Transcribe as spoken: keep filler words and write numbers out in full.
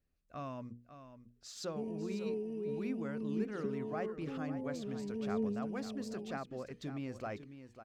Um, um, so we we were literally right behind Westminster Chapel. Now, Westminster Chapel, it, to me, is like